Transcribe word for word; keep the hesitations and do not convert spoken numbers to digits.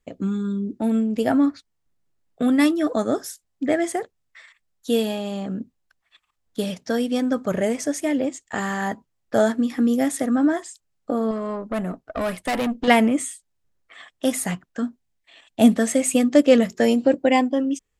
mm, un, digamos, un año o dos, debe ser, que, que estoy viendo por redes sociales a todas mis amigas ser mamás o, bueno, o estar en planes. Exacto. Entonces siento que lo estoy incorporando en mis